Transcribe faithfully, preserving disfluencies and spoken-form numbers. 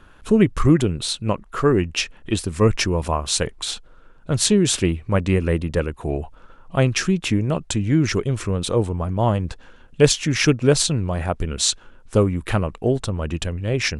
Fully prudence, not courage, is the virtue of our sex. And seriously, my dear Lady Delacour, I entreat you not to use your influence over my mind, lest you should lessen my happiness, though you cannot alter my determination.